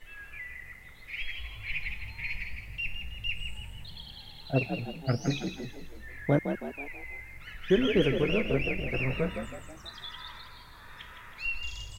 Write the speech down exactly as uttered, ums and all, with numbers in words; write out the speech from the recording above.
Bueno, yo lo que recuerdo, pero